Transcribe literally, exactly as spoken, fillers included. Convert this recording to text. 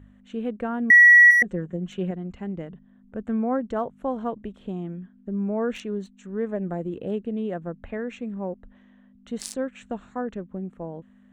She had gone further than she had intended, but the more doubtful help became, the more she was driven by the agony of a perishing hope to search the heart of Wingfold.